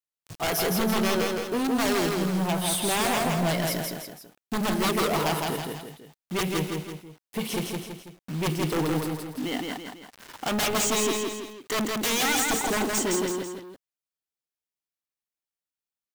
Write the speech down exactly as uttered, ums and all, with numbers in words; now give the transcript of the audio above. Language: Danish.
Og altså, hun har været udredet, hun har haft smerter, hun har, altså, hun har virkelig og haft det. Virkelig, virkelig, virkelig dårligt. Ja. Og man kan sige, den, den eneste grund til,